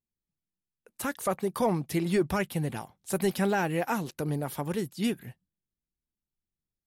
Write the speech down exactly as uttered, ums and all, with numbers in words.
Tack för att ni kom till djurparken idag, så att ni kan lära er allt om mina favoritdjur.